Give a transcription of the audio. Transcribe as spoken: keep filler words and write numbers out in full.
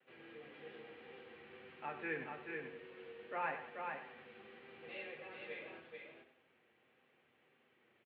I'll do, I'll do. Right, right.